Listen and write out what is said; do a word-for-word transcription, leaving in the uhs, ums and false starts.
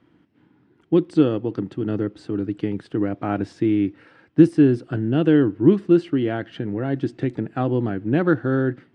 What's up? Welcome to another episode of the Gangsta Rap Odyssey. This is another ruthless reaction where I just take an album I've never heard